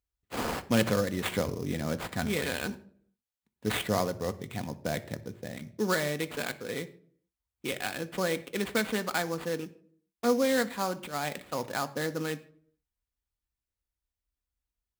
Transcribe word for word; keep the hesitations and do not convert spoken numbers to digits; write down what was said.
when it's already a struggle, you know, it's kind of yeah. like the straw that broke the camel's back type of thing. Right, exactly. Yeah, it's like, and especially if I wasn't aware of how dry it felt out there, then I